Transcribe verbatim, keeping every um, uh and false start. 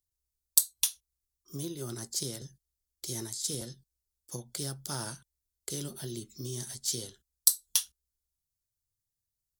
Million acel tyen acel pok ki apar kelo alip mia acel.